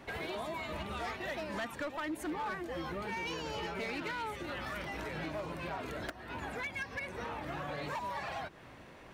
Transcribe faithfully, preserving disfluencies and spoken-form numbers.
Let's go find some more. There you go. Right now, Chris.